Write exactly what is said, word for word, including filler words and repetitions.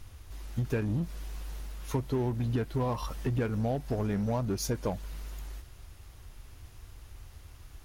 Italie: photo obligatoire également pour les moins de sept ans.